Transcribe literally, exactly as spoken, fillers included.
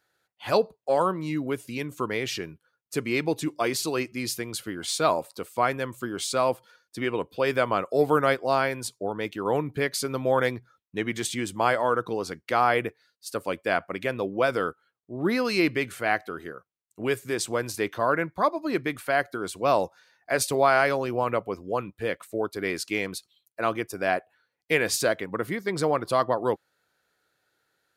help arm you with the information to be able to isolate these things for yourself, to find them for yourself, to be able to play them on overnight lines or make your own picks in the morning. Maybe just use my article as a guide, stuff like that. But again, the weather, really a big factor here with this Wednesday card, and probably a big factor as well as to why I only wound up with one pick for today's games. And I'll get to that in a second. But a few things I want to talk about real quick.